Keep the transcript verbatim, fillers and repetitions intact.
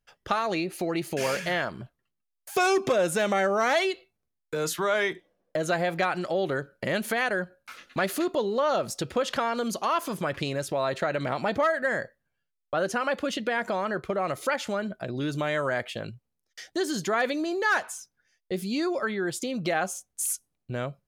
Poly forty-four M. Fupas, am I right? That's right. As I have gotten older and fatter, my fupa loves to push condoms off of my penis while I try to mount my partner. By the time I push it back on or put on a fresh one, I lose my erection. This is driving me nuts. If you or your esteemed guests, no,